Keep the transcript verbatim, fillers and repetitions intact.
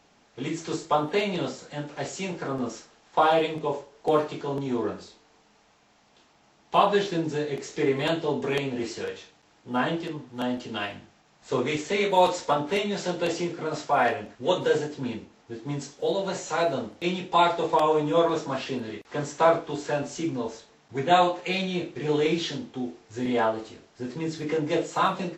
leads to spontaneous and asynchronous firing of cortical neurons. Published in the Experimental Brain Research, nineteen ninety-nine. So they say about spontaneous and asynchronous firing. What does it mean? It means all of a sudden any part of our nervous machinery can start to send signals without any relation to the reality. That means we can get something